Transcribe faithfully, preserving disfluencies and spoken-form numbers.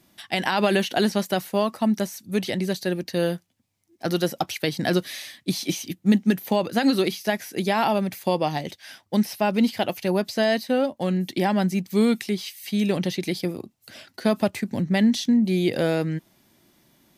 ein Aber löscht alles, was davor kommt, das würde ich an dieser Stelle bitte, also das abschwächen. Also ich, ich mit, mit Vorbehalt, sagen wir so, ich sag's ja, aber mit Vorbehalt. Und zwar bin ich gerade auf der Webseite und ja, man sieht wirklich viele unterschiedliche Körpertypen und Menschen, die ähm,